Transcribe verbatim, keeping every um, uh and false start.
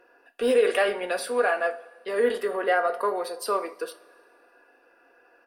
Piiril käimine suureneb ja üldjuhul jäävad kogused soovitust.